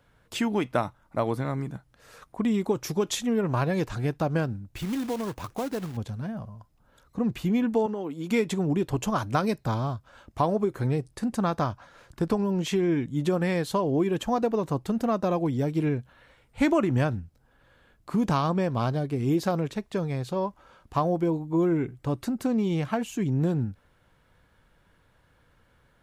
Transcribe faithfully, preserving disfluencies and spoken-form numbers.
키우고 있다라고 생각합니다. 그리고 주거 침해를 만약에 당했다면 비밀번호를 바꿔야 되는 거잖아요. 그럼 비밀번호 이게 지금 우리 도청 안 당했다. 방어복이 굉장히 튼튼하다. 대통령실 이전해서 오히려 청와대보다 더 튼튼하다라고 이야기를 해버리면 그 다음에 만약에 예산을 책정해서 방호벽을 더 튼튼히 할 수 있는